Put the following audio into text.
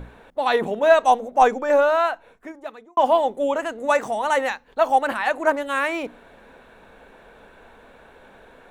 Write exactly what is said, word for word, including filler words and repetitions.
ปล่อยผมเถอะปล่อยปล่อยกูไปเถอะคืออย่ามายุ่งกับห้องของกูถ้าเกิดกูไว้ของอะไรเนี่ยแล้วของมันหายแล้วกูทำยังไง